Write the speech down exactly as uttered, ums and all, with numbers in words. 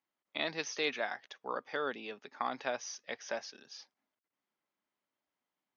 and his stage act were a parody of the contest's excesses.